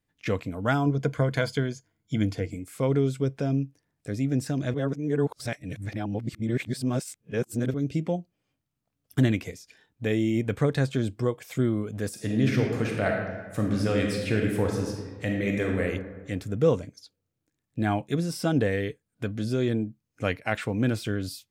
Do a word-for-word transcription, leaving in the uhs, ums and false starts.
joking around with the protesters, even taking photos with them. There's even some people. In any case, they, the protesters broke through this initial pushback from Brazilian security forces and made their way into the buildings. Now, it was a Sunday. The Brazilian, like, actual ministers